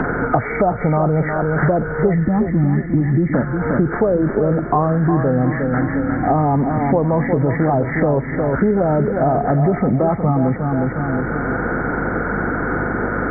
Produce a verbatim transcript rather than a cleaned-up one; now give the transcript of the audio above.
a fashion audience, but his background was different. He played in R and B bands um, for most of his life, so he had uh, a different background.